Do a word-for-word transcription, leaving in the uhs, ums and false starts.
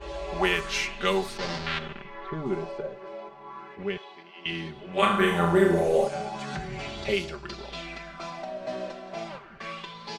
which go from two to six, with the one being a reroll and two being a reroll.